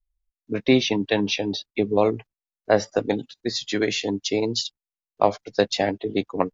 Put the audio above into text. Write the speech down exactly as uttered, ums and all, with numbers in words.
British intentions evolved as the military situation changed after the Chantilly Conference.